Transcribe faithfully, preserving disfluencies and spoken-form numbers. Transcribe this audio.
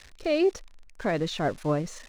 "Kate!" cried a sharp voice.